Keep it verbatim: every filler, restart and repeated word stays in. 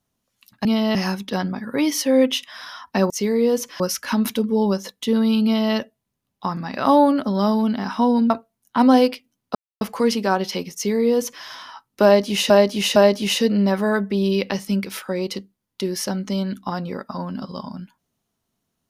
Again, I have done my research. I was serious, was comfortable with doing it on my own, alone, at home. I'm like, of course you gotta take it serious, but you should, you should, you should never be, I think, afraid to do something on your own alone.